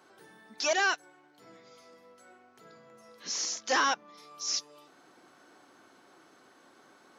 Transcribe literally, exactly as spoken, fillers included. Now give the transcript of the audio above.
Get up! Stop